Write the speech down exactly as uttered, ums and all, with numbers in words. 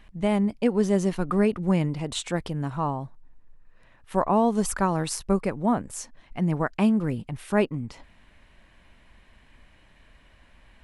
Then it was as if a great wind had struck in the hall. For all the scholars spoke at once, and they were angry and frightened.